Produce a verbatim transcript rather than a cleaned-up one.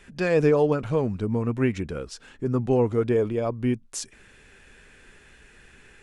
Day they all went home to Mona Brigida's in the Borgo degli Albizzi.